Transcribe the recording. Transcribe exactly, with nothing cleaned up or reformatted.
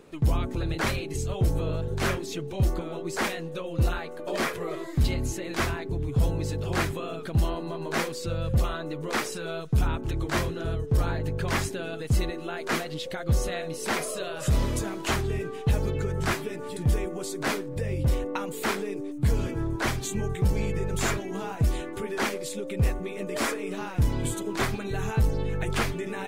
The rock lemonade is over. Close your boca while we spend dough like Oprah. Jet set like when we homies at Hova. Come on Mama Rosa, Ponderosa. Pop the Corona, ride the coaster. Let's hit it like legend Chicago Sammy Sosa. Summertime chillin', have a good living. Today was a good day, I'm feeling good. Smoking weed and I'm so high. Pretty ladies looking at me and they say hi. Gusto kong tikman lahat, I can't deny.